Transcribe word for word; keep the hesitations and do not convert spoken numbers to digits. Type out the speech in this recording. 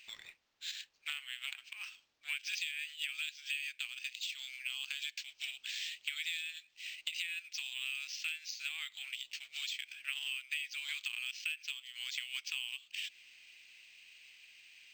那没办法，我之前有段时间也打得很凶，然后还去徒步，有一天一天走了三十二公里徒步去了，然后那一周又打了三场羽毛球，我操！